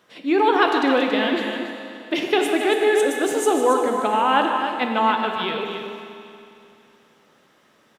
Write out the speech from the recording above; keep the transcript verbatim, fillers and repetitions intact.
You don't have to do it again, because the good news is this is a work of God and not of you.